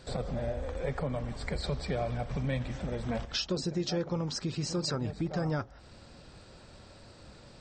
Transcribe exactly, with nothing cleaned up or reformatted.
ekonomske, socijalne podmijenky, ktoré sme... Što se tiče ekonomskih i socijalnih pitanja,